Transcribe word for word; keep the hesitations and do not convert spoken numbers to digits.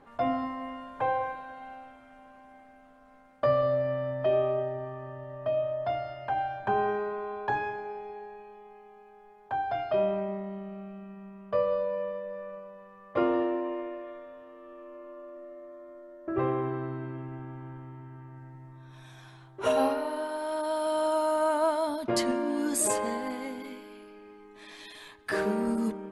Hard to say. Cool.